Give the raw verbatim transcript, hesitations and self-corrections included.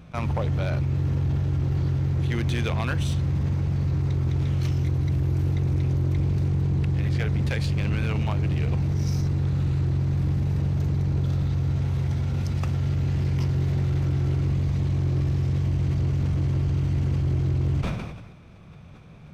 sound quite bad. If you would do the honors. And he's got to be texting in the middle of my video.